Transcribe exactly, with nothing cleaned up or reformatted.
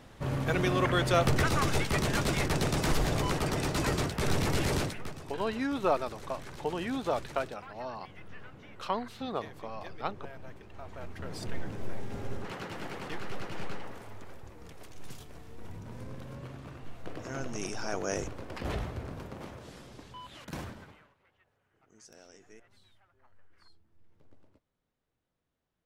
Enemy little birds up. このユーザーなのか、このユーザーって書いてあるのは関数なのか、なんか。They're on the highway.